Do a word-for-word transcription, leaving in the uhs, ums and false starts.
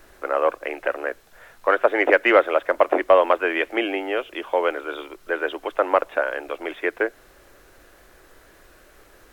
ordenador e Internet. Con estas iniciativas en las que han participado más de diez mil niños y jóvenes desde, desde su puesta en marcha en dos mil siete,